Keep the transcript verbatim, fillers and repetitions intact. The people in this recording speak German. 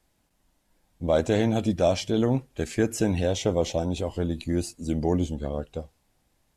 Weiterhin hat die Darstellung der vierzehn Herrscher wahrscheinlich auch religiös-symbolischen Charakter.